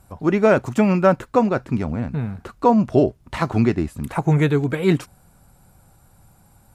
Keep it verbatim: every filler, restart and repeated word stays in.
우리가 국정농단 특검 같은 경우에는 음. 특검보 다 공개돼 있습니다. 다 공개되고 매일